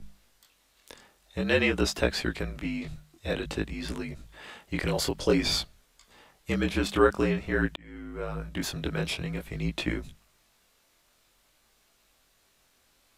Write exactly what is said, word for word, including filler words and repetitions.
And any of this text here can be edited easily. You can also place images directly in here to uh, do some dimensioning if you need to.